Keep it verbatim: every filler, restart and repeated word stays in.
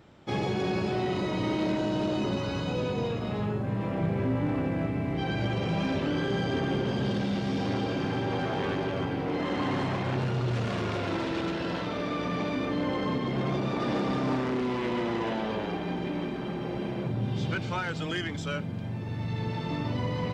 Spitfires are leaving, sir.